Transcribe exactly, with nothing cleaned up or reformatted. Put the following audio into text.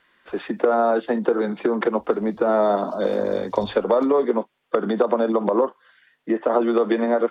necesita esa intervención que nos permita eh, conservarlo y que nos permita ponerlo en valor. Y estas ayudas vienen a